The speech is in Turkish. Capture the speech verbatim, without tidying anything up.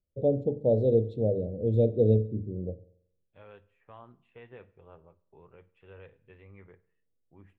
Yapan çok fazla rapçi var yani. Özellikle rap kültüründe. Evet, şu an şey de yapıyorlar bak, bu rapçilere dediğin gibi uyuşturucu